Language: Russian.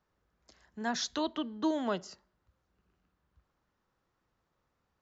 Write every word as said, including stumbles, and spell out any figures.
на что тут думать